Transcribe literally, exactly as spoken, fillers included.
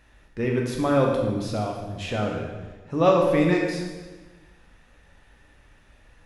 David smiled to himself and shouted, "Hello, Phoenix!"